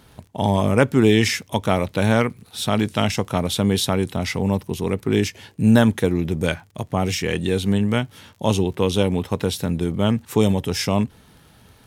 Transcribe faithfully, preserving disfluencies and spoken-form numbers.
A repülés, akár a teherszállítás, akár a személyszállításra vonatkozó repülés nem került be a Párizsi Egyezménybe, azóta az elmúlt hat esztendőben folyamatosan